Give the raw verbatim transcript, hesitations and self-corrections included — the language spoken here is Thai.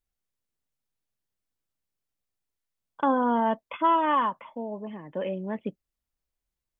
เอ่อถ้าโทรไปหาตัวเองเมื่อสิบ